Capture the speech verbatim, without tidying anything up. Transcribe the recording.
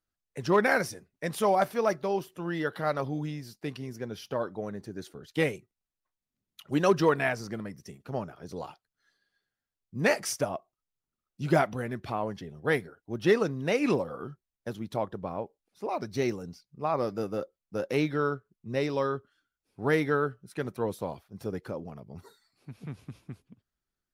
and Jordan Addison. And so I feel like those three are kind of who he's thinking he's going to start going into this first game. We know Jordan Addison is going to make the team. Come on now. He's a lock. Next up, you got Brandon Powell and Jalen Reagor. Well, Jalen Nailor, as we talked about, it's a lot of Jalen's, a lot of the the the Ager, Nailor, Reagor. It's going to throw us off until they cut one of them.